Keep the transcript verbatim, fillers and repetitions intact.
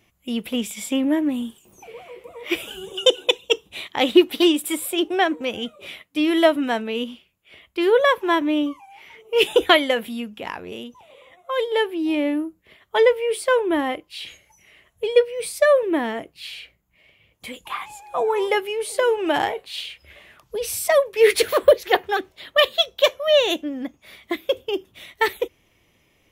Are you pleased to see Mummy? Are you pleased to see Mummy? Do you love Mummy? Do you love Mummy? I love you, Gary. I love you. I love you so much. I love you so much. Do it, Gaz. Oh, I love you so much. We're so beautiful. What's going on? Where are you going?